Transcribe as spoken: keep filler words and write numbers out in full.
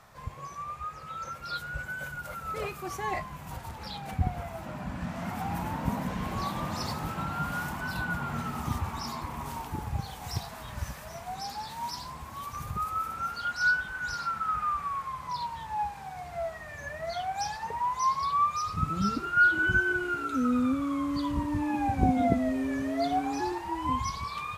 Hey, what's that?